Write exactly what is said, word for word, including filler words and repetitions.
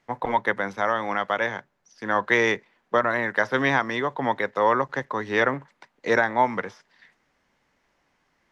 como que pensaron en una pareja, sino que, bueno, en el caso de mis amigos, como que todos los que escogieron eran hombres.